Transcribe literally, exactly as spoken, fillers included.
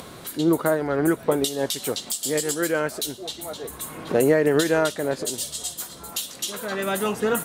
You look at him, man. Look upon the in picture. You hear them ready and something. You hear them ready and kind of something. You never drunk, sir?